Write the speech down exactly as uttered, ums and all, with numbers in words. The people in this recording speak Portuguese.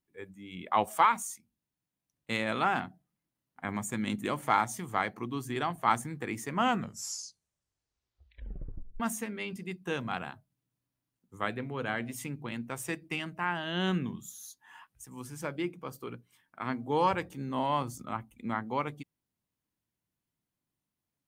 de alface, ela, uma semente de alface vai produzir alface em três semanas. Uma semente de tâmara vai demorar de cinquenta a setenta anos. Se você sabia que, pastora, agora que nós, agora que